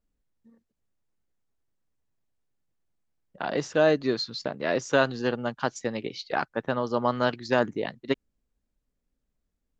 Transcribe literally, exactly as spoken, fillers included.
Ya Esra ediyorsun sen. Ya Esra'nın üzerinden kaç sene geçti. Ya, hakikaten o zamanlar güzeldi yani. Bir de